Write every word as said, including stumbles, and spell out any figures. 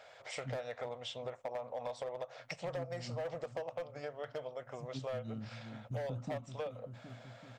Pişirken yakalamışımdır falan. Ondan sonra bana git buradan ne işin var burada falan diye böyle bana kızmışlardı. O tatlı